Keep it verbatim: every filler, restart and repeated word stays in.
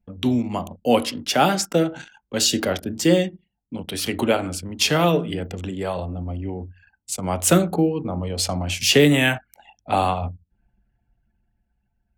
думал очень часто, почти каждый день, ну, то есть регулярно замечал, и это влияло на мою самооценку, на мое самоощущение. А,